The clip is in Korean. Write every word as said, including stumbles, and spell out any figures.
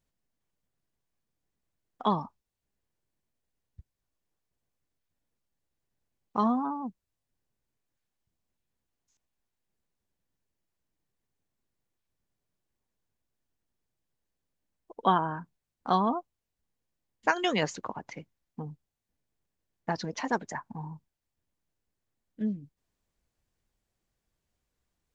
어, 아, 와, 어? 쌍용이었을 것 같아. 어, 나중에 찾아보자. 어, 음,